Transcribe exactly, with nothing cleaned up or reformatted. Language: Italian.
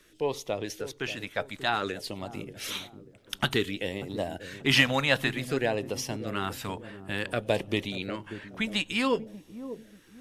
posta questa specie di capitale, insomma, di terri- eh, la egemonia territoriale da San Donato eh, a Barberino. Quindi io